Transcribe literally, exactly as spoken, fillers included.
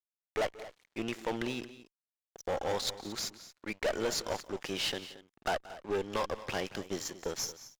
like uniformly for all schools, regardless of location, but will not apply to visitors.